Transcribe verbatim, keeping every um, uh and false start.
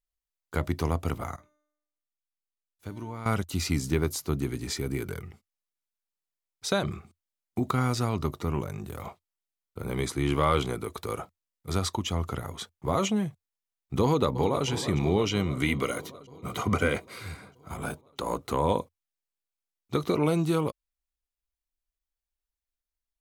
Kapitola prvá. Február tisícdeväťstodeväťdesiatjeden. Sem, ukázal doktor Lendl. To nemyslíš vážne, doktor? Zaskúčal Kraus. Vážne? Dohoda bola, že si môžem vybrať. No dobre, ale toto... Doktor Lendl